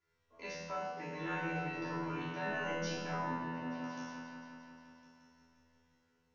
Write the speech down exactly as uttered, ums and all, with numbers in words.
Es parte del área metropolitana de Chicago.